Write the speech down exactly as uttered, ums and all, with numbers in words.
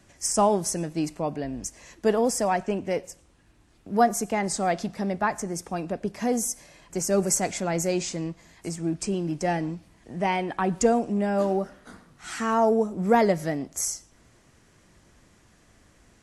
solve some of these problems. But also I think that, once again, sorry I keep coming back to this point, but because this over-sexualization is routinely done, then I don't know how relevant